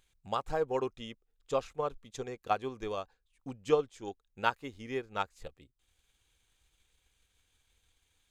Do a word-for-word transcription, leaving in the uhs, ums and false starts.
মাথায় বড় টিপ, চশমার পিছনে কাজল দেওয়া, উজ্জ্বল চোখ, নাকে হীরের নাকছাবি